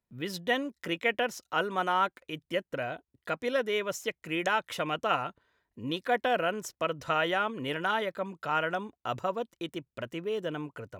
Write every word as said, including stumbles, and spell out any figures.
Wisden cricketers Almanack इत्यत्र कपिलदेवस्य क्रीडाक्षमता निकटरन्स्पर्धायां निर्णायकं कारणम् अभवत् इति प्रतिवेदनं कृतम्।